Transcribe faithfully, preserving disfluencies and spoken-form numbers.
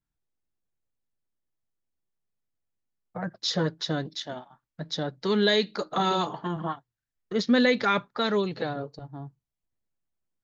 अच्छा अच्छा अच्छा। अच्छा तो लाइक हाँ हाँ, तो इसमें लाइक आपका रोल क्या होता है? हाँ।